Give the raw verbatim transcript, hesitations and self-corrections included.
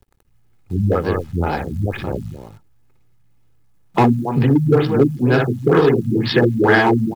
Never die, never more. Um, they just don't necessarily send around